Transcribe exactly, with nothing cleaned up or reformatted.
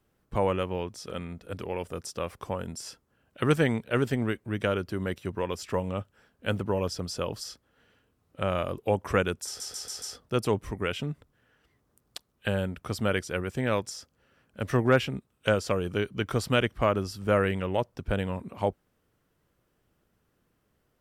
power levels and, and all of that stuff, coins, everything everything re- regarded to make your brawler stronger, and the brawlers themselves, uh, all credits, that's all progression, and cosmetics, everything else. And progression, uh, sorry, the, the cosmetic part is varying a lot depending on how